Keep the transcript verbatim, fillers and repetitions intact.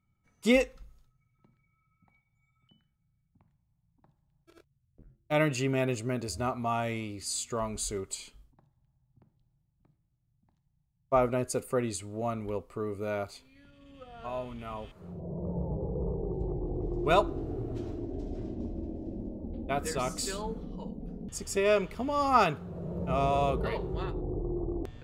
Get energy management is not my strong suit. Five Nights at Freddy's one will prove that. Oh no. Well, that There's sucks. Still hope. six A M Come on. Oh great. Oh, wow.